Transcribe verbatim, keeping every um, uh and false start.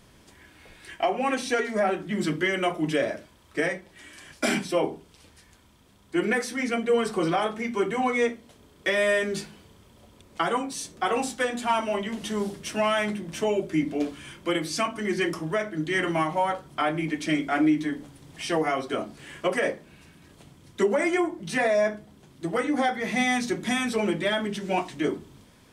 I want to show you how to use a bare knuckle jab, okay? So, the next reason I'm doing is because a lot of people are doing it, and I don't, I don't spend time on YouTube trying to troll people, but if something is incorrect and dear to my heart, I need to change, I need to show how it's done. Okay, the way you jab, the way you have your hands depends on the damage you want to do.